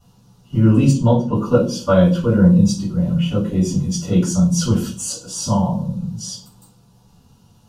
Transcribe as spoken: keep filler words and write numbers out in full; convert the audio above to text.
He released multiple clips via Twitter and Instagram showcasing his takes on Swift's songs.